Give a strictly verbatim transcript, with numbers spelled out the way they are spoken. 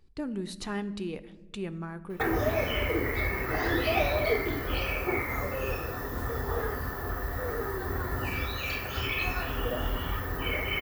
Don't lose time, dear, dear Margaret.